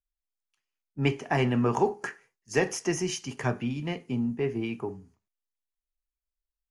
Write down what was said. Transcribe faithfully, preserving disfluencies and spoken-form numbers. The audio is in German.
Mit einem Ruck setzte sich die Kabine in Bewegung.